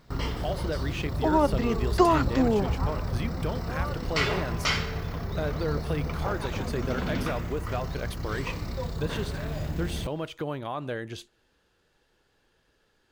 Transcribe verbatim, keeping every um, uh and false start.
Also, that reshape the earth suddenly deals ten damage to each opponent, because you don't have to play lands, uh, or play cards, I should say, that are exiled with Valakut Exploration. That's just, there's so much going on there, and just